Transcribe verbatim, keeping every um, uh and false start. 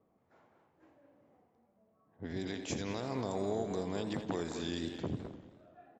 величина налога на депозит